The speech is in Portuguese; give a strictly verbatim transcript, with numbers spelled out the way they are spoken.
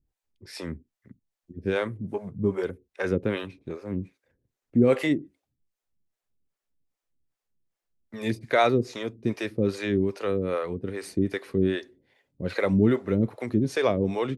Sim, isso é bo bobeira. Exatamente, exatamente. Pior que, nesse caso, assim, eu tentei fazer outra outra receita que foi, eu acho que era molho branco com queijo, sei lá, o molho